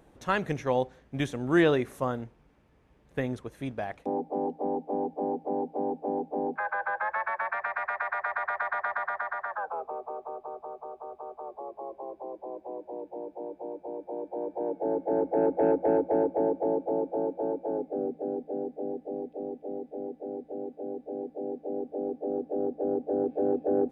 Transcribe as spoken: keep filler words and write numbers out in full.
time control and do some really fun things with feedback.